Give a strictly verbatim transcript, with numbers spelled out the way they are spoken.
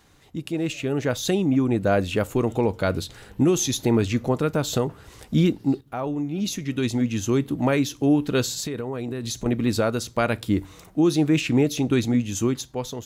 e que neste ano já cem mil unidades já foram colocadas nos sistemas de contratação e ao início de dois mil e dezoito mais outras serão ainda disponibilizadas para que os investimentos em dois mil e dezoito possam